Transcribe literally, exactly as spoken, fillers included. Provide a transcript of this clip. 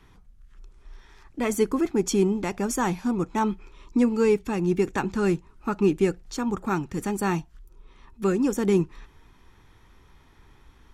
Đại dịch covid mười chín đã kéo dài hơn một năm, nhiều người phải nghỉ việc tạm thời hoặc nghỉ việc trong một khoảng thời gian dài. Với nhiều gia đình,